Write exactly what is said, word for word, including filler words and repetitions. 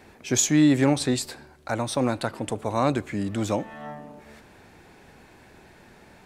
Je suis violoncelliste à l'Ensemble Intercontemporain depuis douze ans.